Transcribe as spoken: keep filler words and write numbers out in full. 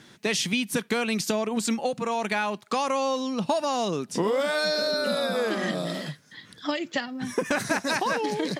der Schweizer Curlingstar aus dem Oberaargau, Carol Howald. Hallo zusammen. Hallo.